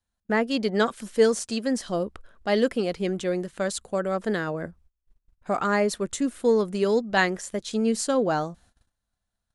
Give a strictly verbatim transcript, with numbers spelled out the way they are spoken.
Maggie did not fulfill Stephen's hope by looking at him during the first quarter of an hour. Her eyes were too full of the old banks that she knew so well.